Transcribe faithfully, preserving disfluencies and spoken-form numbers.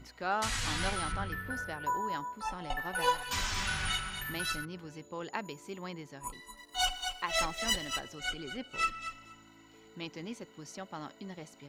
du corps en orientant les pouces vers le haut et en poussant les bras vers l'arrière. Maintenez vos épaules abaissées loin des oreilles. Attention de ne pas hausser les épaules. Maintenez cette position pendant une respiration.